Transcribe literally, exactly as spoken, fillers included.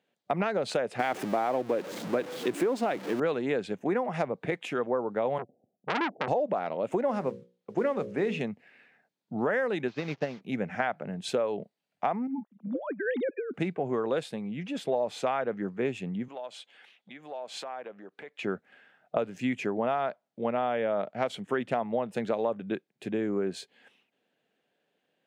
I'm not going to say it's half the battle, but but it feels like it really is. If we don't have a picture of where we're going, we're not the whole battle. If we don't have a if we don't have a vision, rarely does anything even happen. And so I'm people who are listening, you just lost sight of your vision. You've lost you've lost sight of your picture of the future. When I when I uh, have some free time, one of the things I love to do, to do is